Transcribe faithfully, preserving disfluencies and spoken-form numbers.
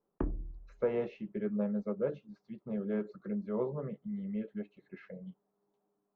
Стоящие перед нами задачи действительно являются грандиозными и не имеют легких решений.